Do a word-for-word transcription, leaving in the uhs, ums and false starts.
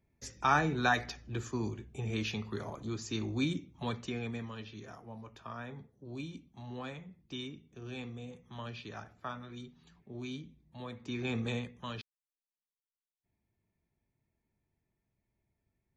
I liked the food in Haitian Creole. You say, oui, moi te remè manger. One more time. Oui, moi te remè manger. Finally, oui, moi te remè manger.